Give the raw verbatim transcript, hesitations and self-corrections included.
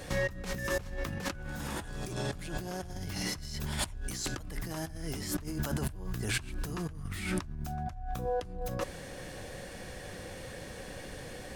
И обжигаясь, и спотыкаясь, ты подводишь душу.